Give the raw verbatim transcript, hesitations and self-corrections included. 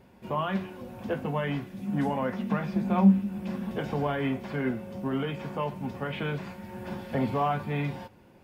Five, it's the way you want to express yourself. It's a way to release yourself from pressures, anxieties,